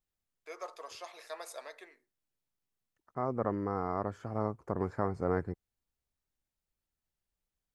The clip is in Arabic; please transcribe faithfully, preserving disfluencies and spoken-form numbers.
تقدر ترشح لي خمس اماكن؟ اقدر اما ارشح لك اكتر من خمس اماكن.